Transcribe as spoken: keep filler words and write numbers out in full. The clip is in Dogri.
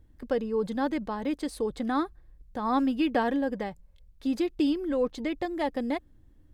परियोजना दे बारे च सोचनां तां मिगी डर लगदा ऐ की जे टीम लोड़चदे ढंगै कन्नै